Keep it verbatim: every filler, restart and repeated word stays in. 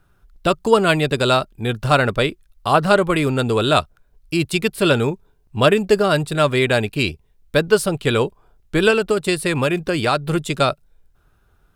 తక్కువ నాణ్యత గల నిర్ధారణపై ఆధారపడి ఉన్నందువల్ల, ఈ చికిత్సలను మరింతగా అంచనా వేయడానికి పెద్ద సంఖ్యలో పిల్లలతో చేసే మరింత యాదృచ్ఛిక